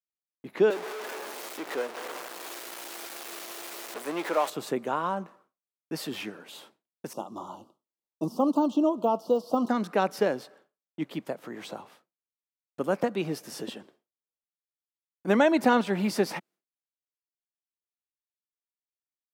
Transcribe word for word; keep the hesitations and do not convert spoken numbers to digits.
You could. You could. But then you could also say, God, this is yours. It's not mine. And sometimes, you know what God says? Sometimes God says, you keep that for yourself. But let that be his decision. And there might be times where he says,